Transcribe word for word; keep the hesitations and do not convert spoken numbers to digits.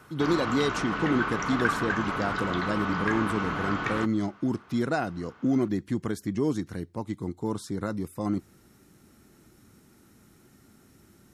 Nel duemiladieci il comunicativo si è aggiudicato la medaglia di bronzo del Gran Premio Urti Radio, uno dei più prestigiosi tra i pochi concorsi radiofonici